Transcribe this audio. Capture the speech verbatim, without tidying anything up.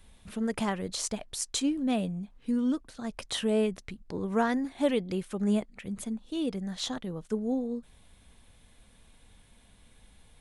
From the carriage steps two men who looked like tradespeople ran hurriedly from the entrance and hid in the shadow of the wall.